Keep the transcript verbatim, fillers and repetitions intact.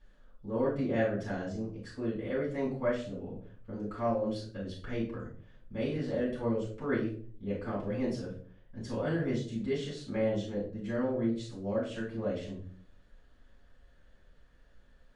lowered the advertising, excluded everything questionable from the columns of his paper, made his editorials brief yet comprehensive, until under his judicious management the journal reached a large circulation